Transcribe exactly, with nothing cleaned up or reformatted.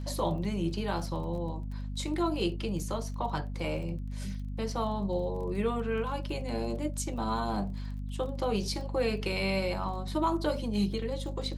수 없는 일이라서 충격이 있긴 있었을 것 같아. 그래서 뭐 위로를 하기는 했지만 좀 더 이 친구에게 어 소방적인 얘기를 해 주고 싶